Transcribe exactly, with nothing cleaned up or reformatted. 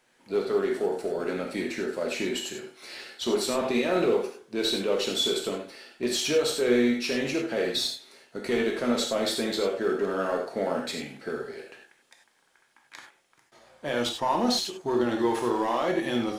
the thirty-four Ford in the future if I choose to. So it's not the end of this induction system, it's just a change of pace, okay, to kind of spice things up here during our quarantine period. As promised, we're going to go for a ride in the